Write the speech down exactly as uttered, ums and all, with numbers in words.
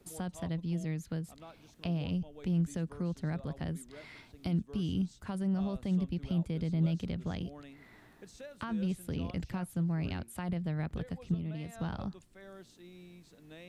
subset of users was A, being so cruel to replicas, and B, causing the whole thing to be painted in a negative light. Obviously, it caused some worry outside of the replica community as well.